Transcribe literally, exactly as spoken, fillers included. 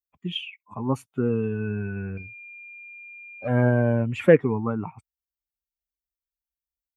رُحتش خلّصت آآ مش فاكر والله اللي حصل.